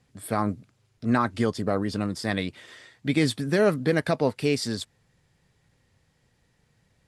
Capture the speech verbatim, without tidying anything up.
found not guilty by reason of insanity, because there have been a couple of cases